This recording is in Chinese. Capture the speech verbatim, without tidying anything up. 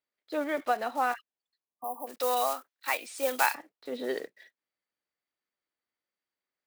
就日本的话，有很多海鲜吧，就是